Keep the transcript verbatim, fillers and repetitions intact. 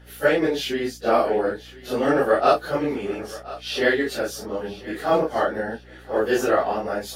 frame ministries dot org to learn of our upcoming meetings, share your testimony, become a partner, or visit our online store.